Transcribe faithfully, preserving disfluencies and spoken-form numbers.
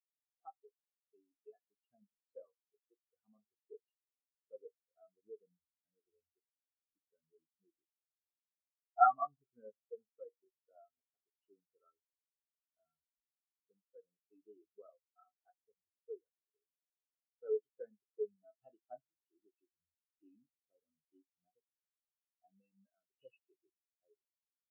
tap it, the, the actual change itself, the switch, the harmonica switch, so that um, the rhythm and everything just keeps going really smoothly. Um, I'm just going to demonstrate with um, a couple of tunes that I've um, demonstrated on the C D as well, um, at seventy-three actually. So we're just going to bring uh, Paddy Clancy's tune, which is in D, played on a D chromatic, and then uh, the Tesh jig, which is played